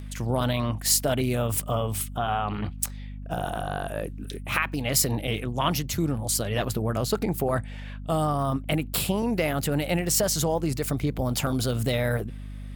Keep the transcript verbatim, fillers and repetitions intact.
running study of of um, uh, happiness and a longitudinal study. That was the word I was looking for. Um, and it came down to, and it, and it assesses all these different people in terms of their